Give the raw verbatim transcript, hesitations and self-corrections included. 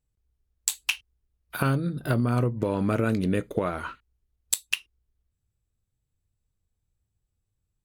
An amaro bongo ma rangine kwar.